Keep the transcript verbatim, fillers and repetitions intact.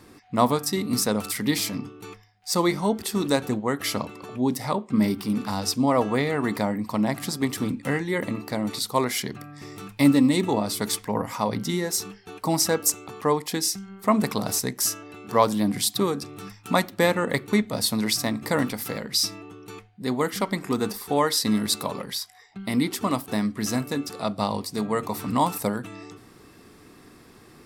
novelty instead of tradition. So we hoped that the workshop would help making us more aware regarding connections between earlier and current scholarship, and enable us to explore how ideas, concepts, approaches from the classics, broadly understood, might better equip us to understand current affairs. The workshop included four senior scholars, and each one of them presented about the work of an author